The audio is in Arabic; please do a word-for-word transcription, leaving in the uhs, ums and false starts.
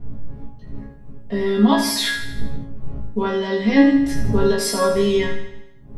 آه، مصر ولا الهند ولا السعودية؟